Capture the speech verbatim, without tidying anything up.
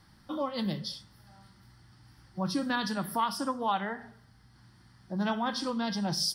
One more image. I want you to imagine a faucet of water, and then I want you to imagine a